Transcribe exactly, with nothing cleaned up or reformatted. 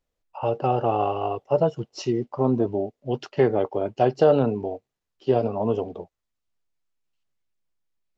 바다라, 바다 좋지. 그런데 뭐, 어떻게 갈 거야? 날짜는 뭐, 기한은 어느 정도?